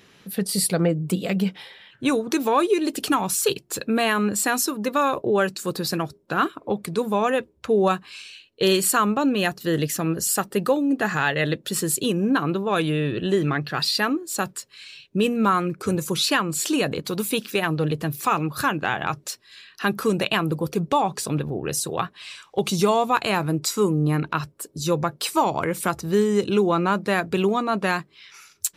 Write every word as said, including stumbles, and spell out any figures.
för att syssla med deg? Jo, det var ju lite knasigt, men sen så, det var år tjugohundraåtta och då var det på, i samband med att vi liksom satte igång det här, eller precis innan, då var ju Lehman-kraschen, så att min man kunde få tjänstledigt och då fick vi ändå en liten fallskärm där, att han kunde ändå gå tillbaka om det vore så. Och jag var även tvungen att jobba kvar för att vi lånade, belånade